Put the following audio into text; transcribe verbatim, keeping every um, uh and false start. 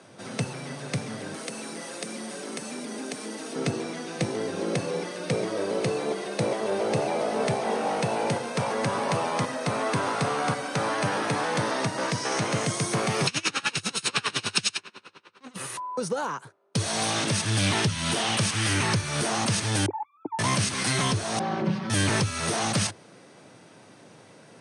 Was that?